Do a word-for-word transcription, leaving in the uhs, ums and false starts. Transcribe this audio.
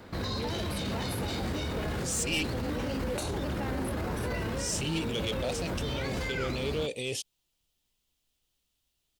Sí, sí, lo que pasa es que un agujero negro es